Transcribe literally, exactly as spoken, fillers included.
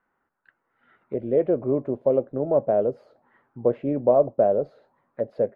It later grew to Falaknuma Palace, Bashir Bagh Palace, et cetera.